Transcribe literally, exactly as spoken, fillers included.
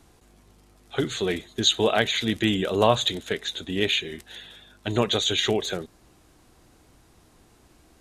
Hopefully, this will actually be a lasting fix to the issue, and not just a short-term.